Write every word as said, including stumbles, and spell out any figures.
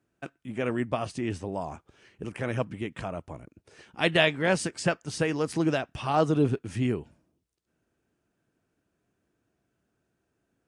you got to read Bastier's The Law. It'll kind of help you get caught up on it. I digress, except to say, let's look at that positive view.